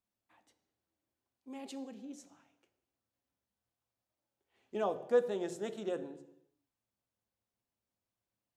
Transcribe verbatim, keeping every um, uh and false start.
Imagine what he's like. You know, good thing is Nikki didn't